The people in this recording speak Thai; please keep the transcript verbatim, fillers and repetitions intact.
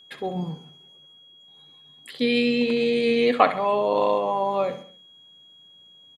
ทุ่ม พี่ขอโทษ